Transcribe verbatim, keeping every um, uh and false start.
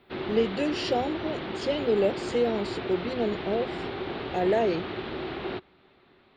Les deux chambres tiennent leurs séances au Binnenhof à La Haye.